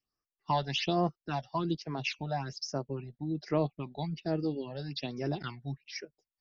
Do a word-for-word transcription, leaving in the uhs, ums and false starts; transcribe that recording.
پادشاه در حالی که مشغول اسبسواری بود راه را گم کرد و وارد جنگل انبوهی شد.